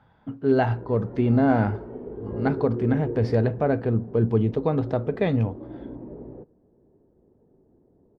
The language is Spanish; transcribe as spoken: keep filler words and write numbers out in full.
las cortinas, unas cortinas especiales para que el, el pollito cuando está pequeño